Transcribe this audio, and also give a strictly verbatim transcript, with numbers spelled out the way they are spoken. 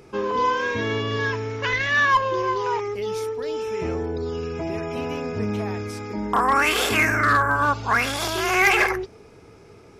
In Springfield, they're eating the cats.